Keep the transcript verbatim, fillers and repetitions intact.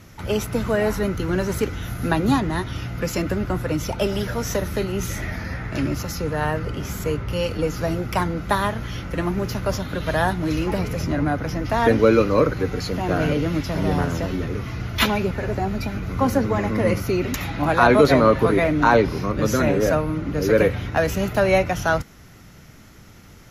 Este jueves veintiuno, es decir, mañana, presento mi conferencia Elijo Ser Feliz en esa ciudad y sé que les va a encantar. Tenemos muchas cosas preparadas muy lindas. Este señor me va a presentar. Tengo el honor de presentar. Tan bello, muchas gracias. No, y espero que tengas muchas cosas buenas que decir. Ojalá algo porque, se me va a ocurrir, algo, no, no, no tengo sé, ni idea. Son, yo sé que a veces esta vida de casados